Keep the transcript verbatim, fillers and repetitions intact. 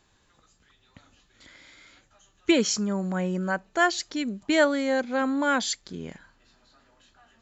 песня у моей наташки белые ромашки